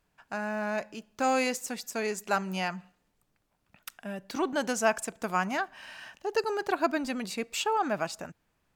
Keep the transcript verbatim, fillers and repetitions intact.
I to jest coś, co jest dla mnie trudne do zaakceptowania, dlatego my trochę będziemy dzisiaj przełamywać ten